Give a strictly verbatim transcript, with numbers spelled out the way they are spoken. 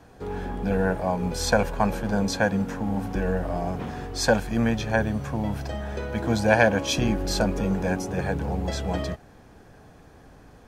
Their um, self-confidence had improved, their uh, self-image had improved, because they had achieved something that they had always wanted.